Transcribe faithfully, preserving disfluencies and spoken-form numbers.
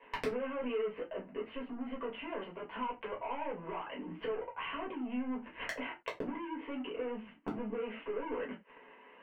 the reality is uh, it's just musical chairs at the top. They're all rotten. So how do you, what do you think is the way forward?